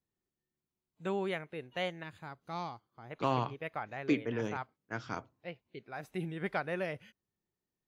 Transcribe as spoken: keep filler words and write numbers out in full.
ดูอย่างตื่นเต้นนะครับก็ขอให้ปิดคลิปนี้ไปก่อนได้เลยนะครับนะครับเอ้ยปิดไลฟ์สตรีมนี้ไปก่อนได้เลย